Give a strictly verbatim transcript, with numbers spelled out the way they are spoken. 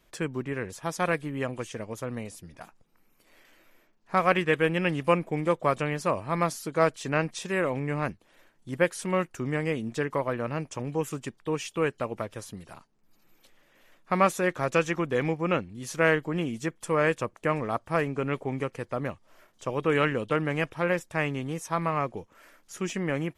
무리를 사살하기 위한 것이라고 설명했습니다. 하가리 대변인은 이번 공격 과정에서 하마스가 지난 칠일 억류한 이백이십이 명의 인질과 관련한 정보 수집도 시도했다고 밝혔습니다. 하마스의 가자지구 내무부는 이스라엘군이 이집트와의 접경 라파 인근을 공격했다며 적어도 열여덟 명의 팔레스타인인이 사망하고 수십 명이